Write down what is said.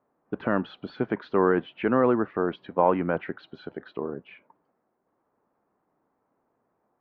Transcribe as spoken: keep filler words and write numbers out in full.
The term specific storage generally refers to volumetric specific storage.